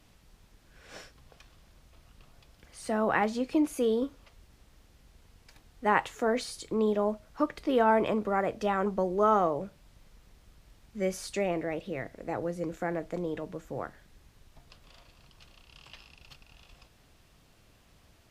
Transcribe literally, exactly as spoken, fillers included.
So as you can see, that first needle hooked the yarn and brought it down below this strand right here that was in front of the needle before.